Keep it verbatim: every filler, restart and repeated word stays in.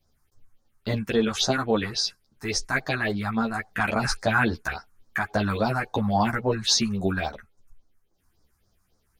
Entre los árboles destaca la llamada carrasca alta, catalogada como árbol singular.